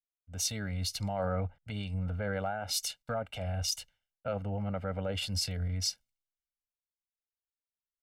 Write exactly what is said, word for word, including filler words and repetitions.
the series, tomorrow being the very last broadcast of the Woman of Revelation series.